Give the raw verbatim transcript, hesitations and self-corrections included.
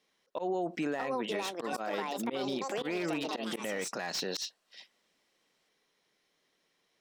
O O P languages provide many pre-written generic classes.